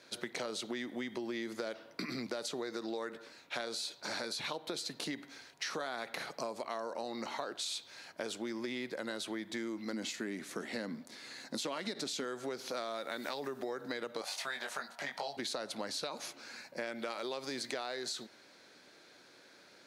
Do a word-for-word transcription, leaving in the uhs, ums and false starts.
because we, we believe that that's the way the Lord has, has helped us to keep track of our own hearts as we lead and as we do ministry for him. And so I get to serve with uh, an elder board made up of three different people besides myself. And uh, I love these guys.